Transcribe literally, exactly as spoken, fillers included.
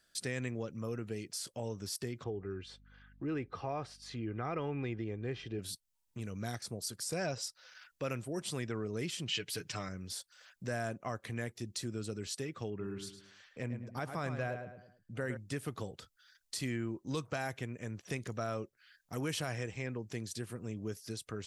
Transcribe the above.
understanding what motivates all of the stakeholders really costs you not only the initiative's, you know, maximal success, but unfortunately the relationships at times that are connected to those other stakeholders. And, and I, find I find that, that very difficult to look back and, and think about, I wish I had handled things differently with this person